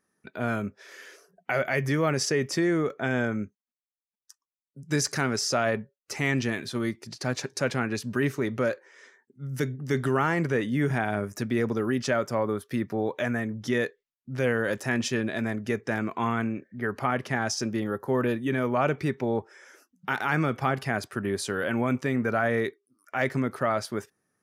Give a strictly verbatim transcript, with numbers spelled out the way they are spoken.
Um, I, I do want to say too, um, this kind of a side tangent, so we could touch touch on it just briefly, but the the grind that you have to be able to reach out to all those people and then get their attention and then get them on your podcast and being recorded. You know, a lot of people, I, I'm a podcast producer, and one thing that I I come across with